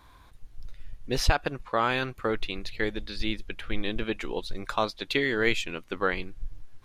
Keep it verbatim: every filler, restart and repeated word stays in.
Mishapen prion proteins carry the disease between individuals and cause deterioration of the brain.